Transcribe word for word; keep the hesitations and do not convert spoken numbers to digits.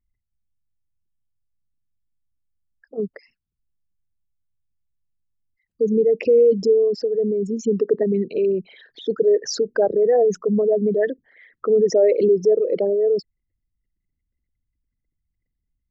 Ok. Pues mira que yo sobre Messi siento que también eh, su, cre- su carrera es como de admirar. Como se sabe, él es de, Ro- era de